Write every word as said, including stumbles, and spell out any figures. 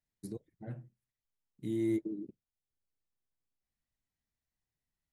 Os dois, né? E